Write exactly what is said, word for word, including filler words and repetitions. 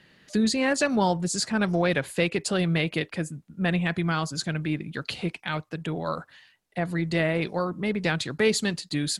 Enthusiasm, well, this is kind of a way to fake it till you make it, because many happy miles is going to be your kick out the door every day, or maybe down to your basement to do